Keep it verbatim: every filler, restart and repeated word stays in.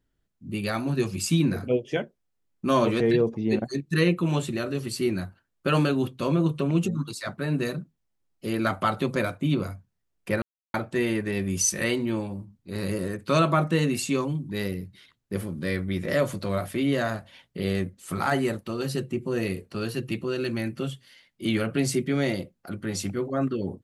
digamos, de ¿De oficina. producción? No, yo Ok, entré, yo oficina. entré como auxiliar de oficina, pero me gustó, me gustó mucho que Ok. empecé a aprender eh, la parte operativa, que era la parte de diseño, eh, toda la parte de edición de, de, fo- de video, fotografía, eh, flyer, todo ese tipo de, todo ese tipo de elementos. Y yo al principio me, al principio cuando